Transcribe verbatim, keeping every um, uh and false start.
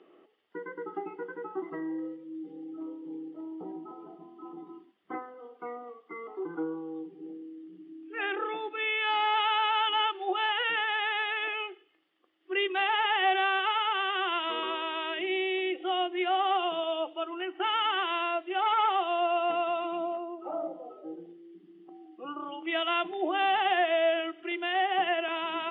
Rubia la mujer